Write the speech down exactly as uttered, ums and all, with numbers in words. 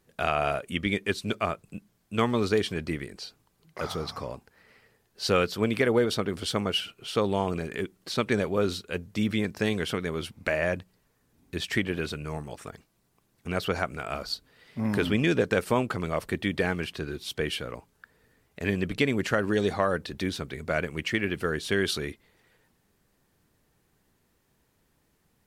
uh, you begin. It's uh, normalization of deviance. That's what it's called. So it's when you get away with something for so much, so long that it, something that was a deviant thing or something that was bad is treated as a normal thing. And that's what happened to us. Because mm. we knew that that foam coming off could do damage to the space shuttle. And in the beginning, we tried really hard to do something about it, and we treated it very seriously.